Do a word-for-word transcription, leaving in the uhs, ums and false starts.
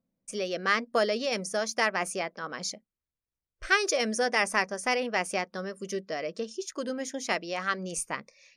وسیله من بالای امضاش در وصیت‌نامشه. پنج امضا در سرتاسر این وصیت‌نامه وجود داره که هیچ کدومشون شبیه هم نیستن.